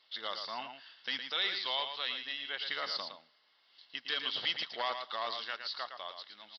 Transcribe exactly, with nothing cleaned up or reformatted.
investigação, tem três óbitos ainda em investigação. E temos vinte e quatro casos já descartados, que não